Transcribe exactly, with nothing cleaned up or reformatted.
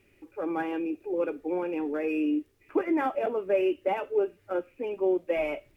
from Miami, Florida, born and raised. Putting Out Elevate, that was a single that